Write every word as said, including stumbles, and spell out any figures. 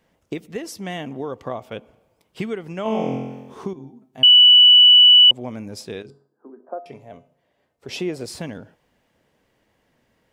If this man were a prophet, he would have known who and what woman this is who is touching him, for she is a sinner.